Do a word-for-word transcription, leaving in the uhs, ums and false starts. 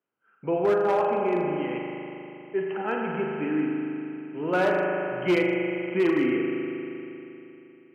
But we're talking N B A. It's time to get serious. Let's get serious.